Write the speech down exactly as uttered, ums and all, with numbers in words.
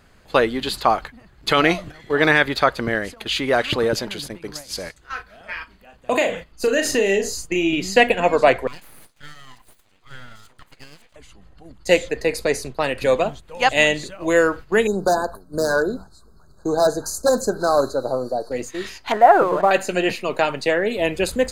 Play, you just talk. Tony, we're going to have you talk to Mary, because she actually has interesting things to say. Okay, so this is the second hoverbike race. Take, that takes place in Planet Joba. Yep. And we're bringing back Mary, who has extensive knowledge of the hoverbike races. Hello. To provide some additional commentary and just mix